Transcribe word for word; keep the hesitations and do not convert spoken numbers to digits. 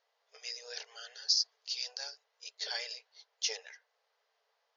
Medio hermanas Kendall y Kylie Jenner.